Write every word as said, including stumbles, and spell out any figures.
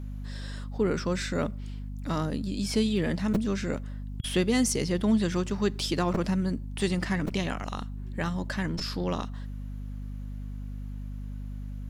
或者说是呃一些艺人，他们就是随便写一些东西的时候就会提到说他们最近看什么电影了，然后看什么书了。